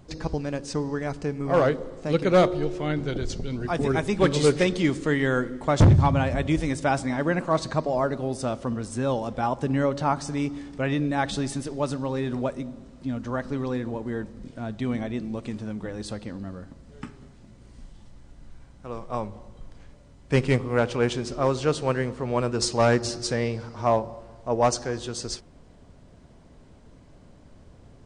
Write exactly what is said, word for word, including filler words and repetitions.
A couple minutes, so we're going to have to move on. All right. Thank Look you. it up. You'll find that it's been recorded. I, th- I think what you, thank you for your question and comment. I, I do think it's fascinating. I ran across a couple articles uh, from Brazil about the neurotoxicity, but I didn't actually, since it wasn't related to what, you know, directly related to what we were uh, doing, I didn't look into them greatly, so I can't remember. Hello. Um, thank you and congratulations. I was just wondering from one of the slides saying how ayahuasca is just as